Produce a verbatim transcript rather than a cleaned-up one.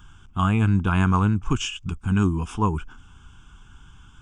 I and Diamelin pushed the canoe afloat.